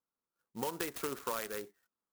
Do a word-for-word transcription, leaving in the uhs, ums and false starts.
Monday through Friday,